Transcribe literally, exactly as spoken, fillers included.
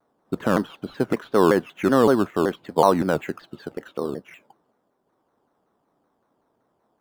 The term specific storage generally refers to volumetric specific storage.